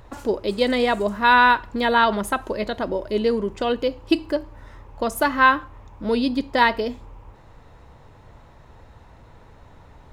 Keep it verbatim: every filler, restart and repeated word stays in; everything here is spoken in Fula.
sappo e jenayaɓo ha ñalawma sappo e tataɓo e lewru colte hikka ko saaha mo yejjittake